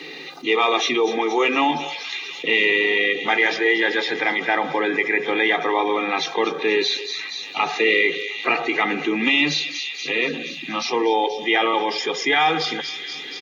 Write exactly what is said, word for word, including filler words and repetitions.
llevado ha sido muy bueno. Eh, varias de ellas ya se tramitaron por el decreto ley aprobado en las Cortes hace prácticamente un mes. Eh, no solo diálogo social, sino